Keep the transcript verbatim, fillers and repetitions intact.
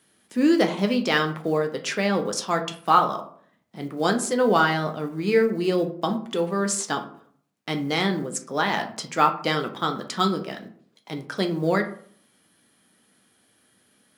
Through the heavy downpour, the trail was hard to follow, and once in a while a rear wheel bumped over a stump, and Nan was glad to drop down upon the tongue again and cling more